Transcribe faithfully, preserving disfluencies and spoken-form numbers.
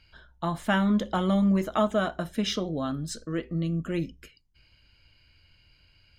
are found along with other official ones written in Greek.